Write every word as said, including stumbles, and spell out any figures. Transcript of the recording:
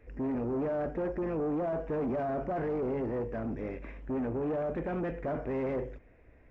Kylvujata, kylvujata ja pareet tampe, kylvujata kammet kapeet.